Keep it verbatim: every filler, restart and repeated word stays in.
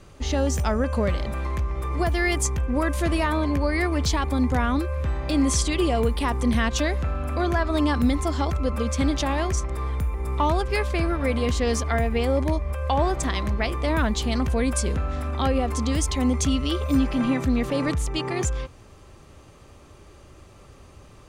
shows are recorded. Whether it's Word for the Island Warrior with Chaplain Brown, In the Studio with Captain Hatcher, or Leveling Up Mental Health with Lieutenant Giles, all of your favorite radio shows are available all the time right there on Channel forty-two. All you have to do is turn the T V and you can hear from your favorite speakers